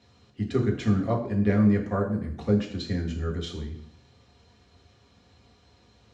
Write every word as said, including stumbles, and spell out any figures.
He took a turn up and down the apartment and clenched his hands nervously.